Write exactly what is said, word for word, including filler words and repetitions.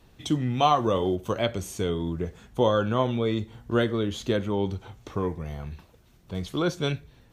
tomorrow for episode for our normally regular scheduled program. Thanks for listening.